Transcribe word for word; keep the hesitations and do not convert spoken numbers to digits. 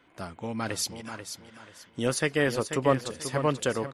다고 말했습니다. 이어 세계에서 두 번째, 세 번째로